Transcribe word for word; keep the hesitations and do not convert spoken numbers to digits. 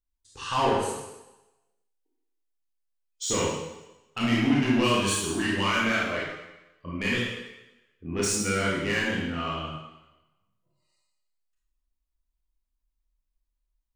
powerful. So, I mean, we would do well just to rewind that like a minute and listen to that again and uh